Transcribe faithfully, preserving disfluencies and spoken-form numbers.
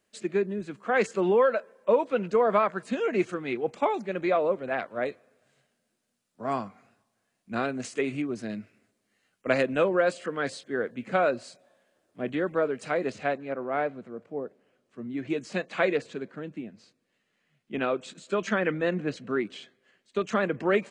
the good news of Christ, the Lord opened a door of opportunity for me. Well, Paul's going to be all over that, right? Wrong. Not in the state he was in. But I had no rest for my spirit because my dear brother Titus hadn't yet arrived with a report from you. He had sent Titus to the Corinthians. You know, still trying to mend this breach. Still trying to break